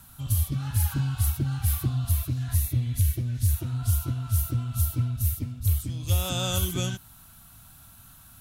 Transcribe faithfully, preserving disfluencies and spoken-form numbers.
تو قلبم